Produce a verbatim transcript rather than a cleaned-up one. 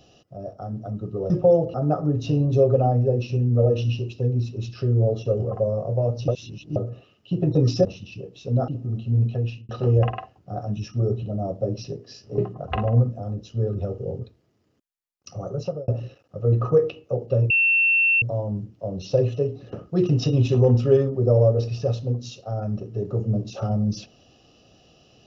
uh, and, and good relationships. And that routines, organisation, relationships thing is, is true also of our of our teachers. You know, keeping things relationships and that keeping communication clear uh, and just working on our basics at the moment, and it's really helped all. All right, let's have a, a very quick update on on safety. We continue to run through with all our risk assessments and the government's hands